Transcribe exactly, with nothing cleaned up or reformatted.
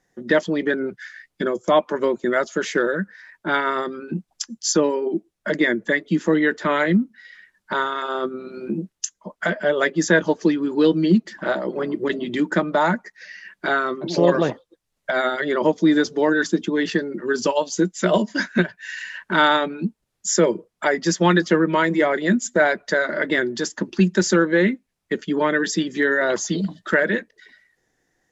Definitely been, you know, thought-provoking, that's for sure. Um, so again, thank you for your time. Um, I, I, like you said, hopefully we will meet uh, when, when you do come back. Um, Absolutely. Or, uh, you know, hopefully this border situation resolves itself. um, so I just wanted to remind the audience that, uh, again, just complete the survey if you want to receive your uh, C E credit.